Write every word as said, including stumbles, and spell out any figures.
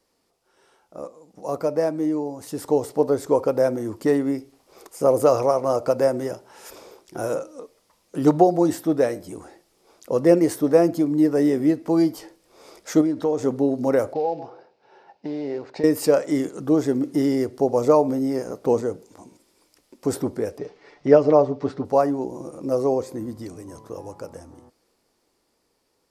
в академію, сільськогосподарську академію в Києві, зараз аграрна академія. Любому із студентів. Один із студентів мені дає відповідь, що він теж був моряком і вчиться, і дуже і побажав мені теж поступити. Я зразу поступаю на заочне відділення туди в академії.